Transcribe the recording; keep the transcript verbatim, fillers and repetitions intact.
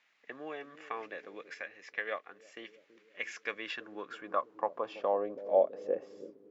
M O M found that the worksite has carried out unsafe excavation works without proper shoring or access.